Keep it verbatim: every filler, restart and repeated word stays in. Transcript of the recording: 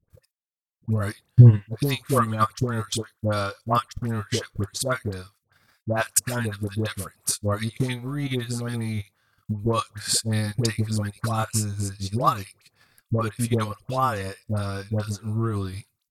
right? Mm-hmm. I think from an entrepreneurship, uh, entrepreneurship perspective, that's kind of the difference, right? You can read as many books and take as many classes as you like, but if you don't apply it, uh, it doesn't really